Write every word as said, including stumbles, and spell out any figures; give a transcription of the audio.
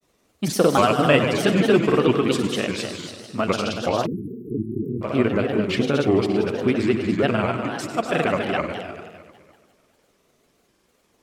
Instantamente, sentite un prodotto di successo, ma lo sport, a partire dal quindici agosto da qui di Bernard, sta per cambiare.